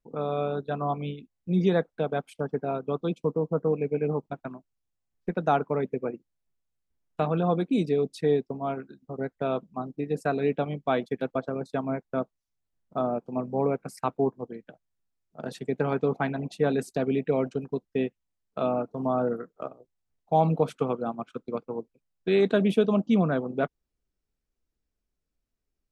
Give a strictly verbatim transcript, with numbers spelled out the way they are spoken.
আহ, যেন আমি নিজের একটা ব্যবসা, সেটা যতই ছোটখাটো লেভেলের হোক না কেন, সেটা দাঁড় করাইতে পারি। তাহলে হবে কি যে হচ্ছে তোমার ধরো একটা মান্থলি যে স্যালারিটা আমি পাই সেটার পাশাপাশি আমার একটা আহ, তোমার বড় একটা সাপোর্ট হবে এটা। আহ, সেক্ষেত্রে হয়তো ফাইনান্সিয়াল স্ট্যাবিলিটি অর্জন করতে আহ, তোমার আহ, কম কষ্ট হবে আমার, সত্যি কথা বলতে। তো এটার বিষয়ে তোমার কি মনে হয় বন্ধু?